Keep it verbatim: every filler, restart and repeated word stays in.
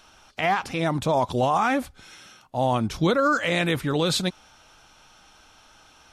at Ham Talk Live on Twitter. And if you're listening